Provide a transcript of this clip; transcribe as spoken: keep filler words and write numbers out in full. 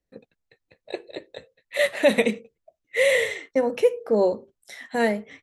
はい。でも結構、はい。